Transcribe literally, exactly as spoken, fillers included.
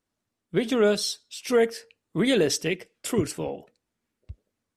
Vigorous, strict, realistic, truthful.